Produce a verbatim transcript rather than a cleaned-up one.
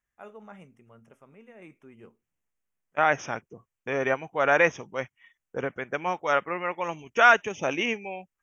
algo más íntimo entre familia y tú y yo. Ah, exacto. Deberíamos cuadrar eso, pues. De repente vamos a cuadrar primero con los muchachos, salimos,